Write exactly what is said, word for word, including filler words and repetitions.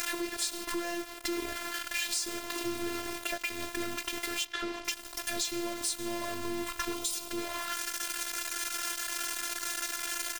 Julius the Red Deer, she said eagerly, catching a glimpse of Digger's coat as he once more moved towards the door.